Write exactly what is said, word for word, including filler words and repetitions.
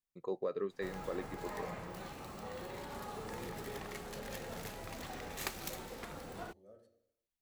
cinco cuatro, ¿usted en cuál equipo queda? Jugar.